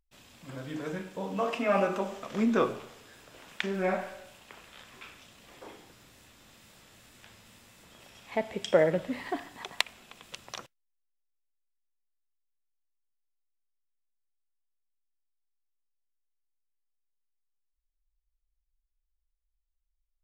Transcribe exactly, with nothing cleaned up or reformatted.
Maybe better. Oh, knocking on the door, window. Hear that? Happy bird.